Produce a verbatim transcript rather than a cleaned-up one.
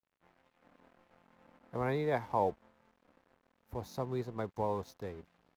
And when I needed help, for some reason my brother stayed.